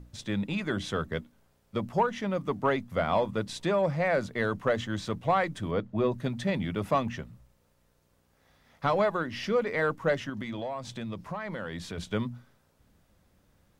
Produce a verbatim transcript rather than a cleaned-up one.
In either circuit, the portion of the brake valve that still has air pressure supplied to it will continue to function. However, should air pressure be lost in the primary system,